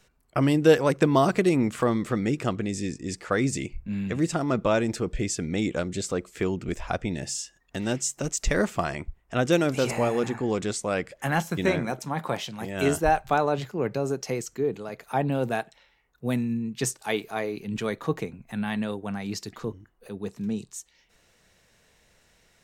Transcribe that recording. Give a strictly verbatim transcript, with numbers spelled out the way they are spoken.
I mean, the like the marketing from, from meat companies is, is crazy. Mm. Every time I bite into a piece of meat, I'm just like filled with happiness. And that's that's terrifying. And I don't know if that's yeah. biological or just like... And that's the thing. Know, that's my question. Like, yeah. is that biological or does it taste good? Like, I know that when just I, I enjoy cooking. And I know when I used to cook with meats,